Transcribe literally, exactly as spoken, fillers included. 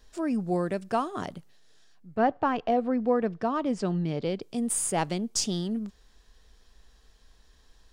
every word of God. But by every word of God is omitted in seventeen